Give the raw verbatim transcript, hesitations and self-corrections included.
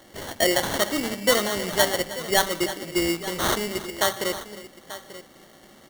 eh, lasciato libero, noi in genere seguiamo dei, dei consigli di altre